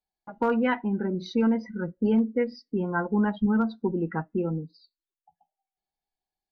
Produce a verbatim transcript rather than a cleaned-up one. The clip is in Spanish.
Se apoya en revisiones recientes y en algunas nuevas publicaciones.